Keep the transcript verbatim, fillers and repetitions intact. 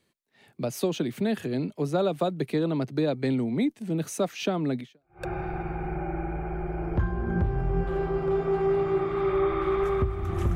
בעשור שלפני כן, אוזל עבד בקרן המטבע הבינלאומית ונחשף שם לגישה.